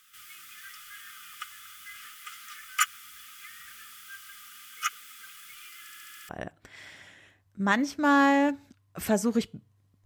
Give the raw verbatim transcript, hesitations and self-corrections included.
Manchmal versuche ich